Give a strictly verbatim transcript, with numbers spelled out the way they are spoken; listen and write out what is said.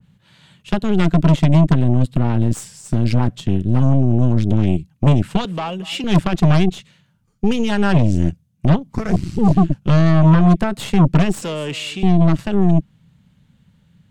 Și atunci dacă președintele nostru a ales să joace la unu nouăzeci și doi mini-fotbal și noi facem aici mini-analize, nu? Corect. M-am uitat și în presă și la fel